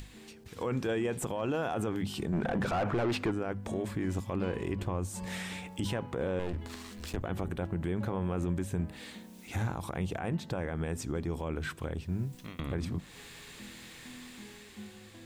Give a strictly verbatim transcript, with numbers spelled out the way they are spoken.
Und äh, jetzt Rolle, also ich, in Greipel habe ich gesagt, Profis, Rolle, Ethos. Ich habe äh, ich hab einfach gedacht, mit wem kann man mal so ein bisschen, ja, auch eigentlich einsteigermäßig über die Rolle sprechen. Mhm. Weil ich